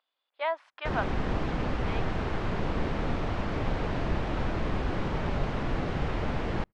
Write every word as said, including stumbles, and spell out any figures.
Yes, give us. Thanks.